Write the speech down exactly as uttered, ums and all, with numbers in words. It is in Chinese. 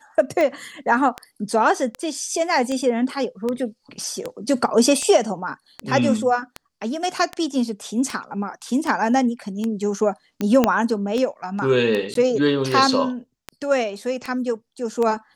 对，然后主要是这现在这些人，他有时候就喜就搞一些噱头嘛，他就说、嗯、啊，因为他毕竟是停产了嘛，停产了，那你肯定你就说你用完了就没有了嘛，对，所以他们对，所以他们就就说